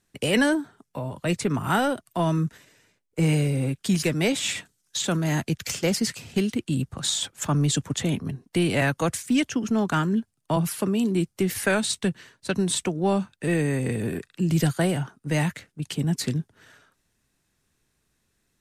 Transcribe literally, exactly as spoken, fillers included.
andet og rigtig meget om øh, Gilgamesh, som er et klassisk helteepos fra Mesopotamien. Det er godt fire tusind år gammel, og formentlig det første sådan store øh, litterære værk, vi kender til.